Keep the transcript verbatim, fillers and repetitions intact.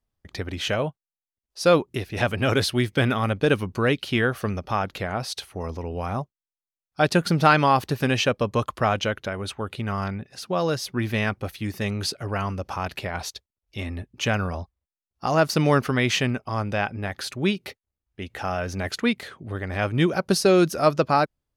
Activity Show. So, if you haven't noticed, we've been on a bit of a break here from the podcast for a little while. I took some time off to finish up a book project I was working on, as well as revamp a few things around the podcast in general. I'll have some more information on that next week, because next week we're going to have new episodes of the podcast